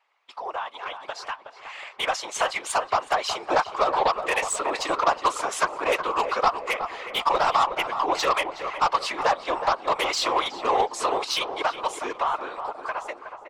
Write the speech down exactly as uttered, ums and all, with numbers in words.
コーナーに入りました。リバ審査じゅうさんばん大新ブラックはごばん手です。そのうちろくばんのスーサングレートろくばん手、リコーナーは M 工場面、あと中段よんばんの名将インド、そのうちにばんのスーパームーン、ここからセンター